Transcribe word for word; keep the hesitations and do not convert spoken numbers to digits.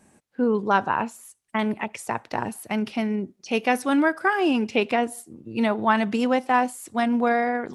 who love us and accept us and can take us when we're crying, take us, you know, want to be with us when we're